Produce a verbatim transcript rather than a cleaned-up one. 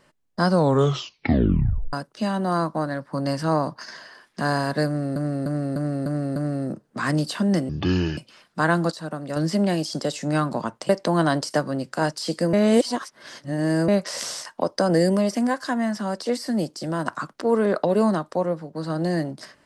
나도 어렸을 때 피아노 학원을 보내서 나름 많이 쳤는데 말한 것처럼 연습량이 진짜 중요한 것 같아. 오랫동안 안 치다 보니까 지금 음을 어떤 음을 생각하면서 칠 수는 있지만 악보를 어려운 악보를 보고서는